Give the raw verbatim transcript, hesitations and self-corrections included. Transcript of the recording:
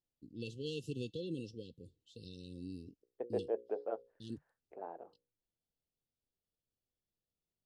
Les voy a decir de todo menos guapo. O sea, no. Claro.